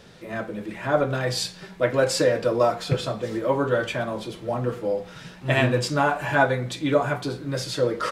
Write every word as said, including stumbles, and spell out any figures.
amp, and if you have a nice, like let's say a deluxe or something, the overdrive channel is just wonderful, mm-hmm. and it's not having to, you don't have to necessarily